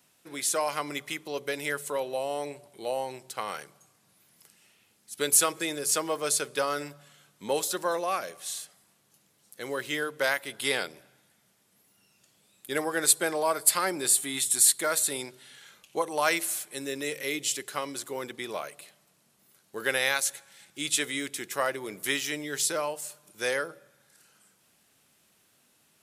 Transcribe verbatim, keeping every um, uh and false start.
We saw how many people have been here for a long, long time. It's been something that some of us have done most of our lives, and we're here back again. You know, we're going to spend a lot of time this feast discussing what life in the age to come is going to be like. We're going to ask each of you to try to envision yourself there.